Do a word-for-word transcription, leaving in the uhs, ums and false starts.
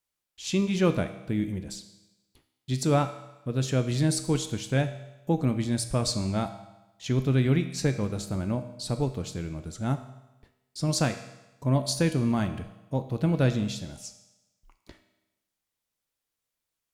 心理状態という意味です。実は私はビジネスコーチとして多くのビジネスパーソンが仕事でより成果を出すためのサポートをしているのですが、その際、この state of mind をとても大事にしています。